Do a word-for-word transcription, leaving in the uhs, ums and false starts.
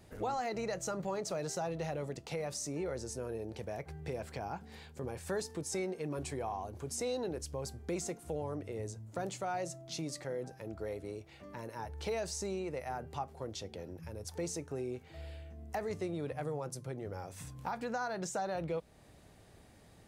Well, I had to eat at some point, so I decided to head over to K F C, or as it's known in Quebec, P F K, for my first poutine in Montreal. And poutine in its most basic form is French fries, cheese curds, and gravy. And at K F C, they add popcorn chicken, and it's basically everything you would ever want to put in your mouth. After that, I decided I'd go